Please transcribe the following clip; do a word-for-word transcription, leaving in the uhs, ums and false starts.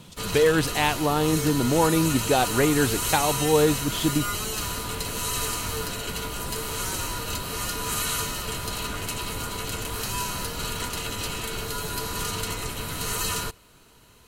Bears at Lions in the morning. You've got Raiders at Cowboys, which should be...